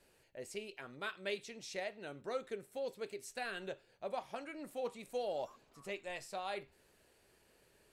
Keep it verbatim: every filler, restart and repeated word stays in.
as he and Matt Machin shared an unbroken fourth wicket stand of one hundred forty-four to take their side